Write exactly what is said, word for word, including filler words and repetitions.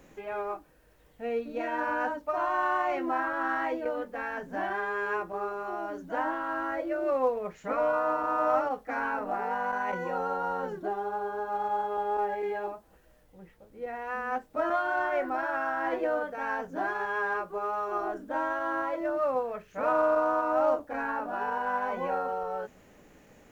Я споймаю да завоздаю шелковою здою. Я споймаю да завоздаю шелковою